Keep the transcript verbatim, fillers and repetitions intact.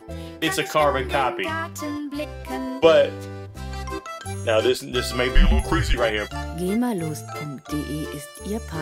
it's a carbon copy. But now this this may be a little crazy right here.